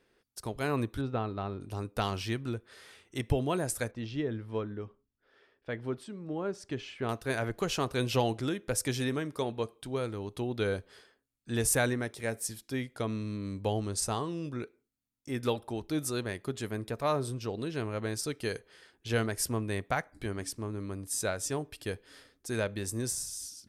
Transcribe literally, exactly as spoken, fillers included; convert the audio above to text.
Tu comprends? On est plus dans, dans, dans le tangible. Et pour moi, la stratégie, elle va là. Fait que vois-tu, moi, ce que je suis en train, avec quoi je suis en train de jongler, parce que j'ai les mêmes combats que toi, là, autour de laisser aller ma créativité comme bon me semble, et de l'autre côté, de dire, ben écoute, j'ai vingt-quatre heures dans une journée, j'aimerais bien ça que j'ai un maximum d'impact, puis un maximum de monétisation, puis que, tu sais, la business,